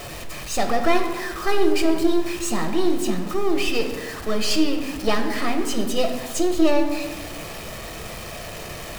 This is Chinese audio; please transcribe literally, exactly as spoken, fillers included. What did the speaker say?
小乖乖，欢迎收听小丽讲故事，我是杨涵姐姐。今天